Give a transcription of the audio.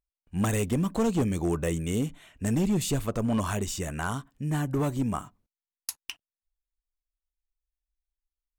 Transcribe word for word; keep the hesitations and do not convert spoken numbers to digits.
Marenge makoragio mĩgũnda-inĩ na nĩ irio cia bata mũno harĩ ciana na andũ agima.